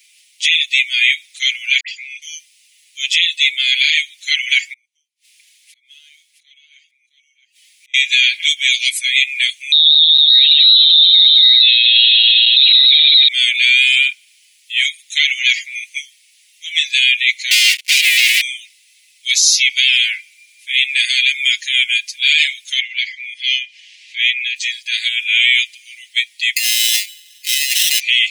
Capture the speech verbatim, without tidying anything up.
جلد ما يؤكل لحمه وجلد ما لا يؤكل لحمه، إذا دبغ فإنه ما لا يؤكل لحمه، ومن ذلك والسباع، فإنها لما كانت لا يؤكل لحمها فإن جلدها لا يطهر بالدباغ.